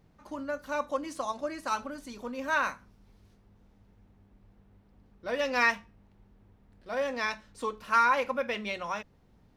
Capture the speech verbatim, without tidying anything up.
คุณนะครับคนที่สองคนที่สามคนที่สี่คนที่ห้าแล้วยังไงแล้วยังไงสุดท้ายก็ไม่เป็นเมียน้อย